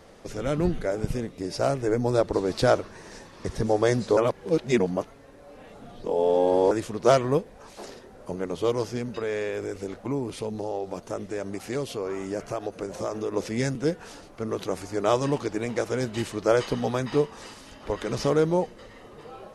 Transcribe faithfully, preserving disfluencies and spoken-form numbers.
No nunca, es decir, quizás debemos de aprovechar este momento y no más, o disfrutarlo, aunque nosotros siempre desde el club somos bastante ambiciosos y ya estamos pensando en lo siguiente, pero nuestros aficionados lo que tienen que hacer es disfrutar estos momentos, porque no sabremos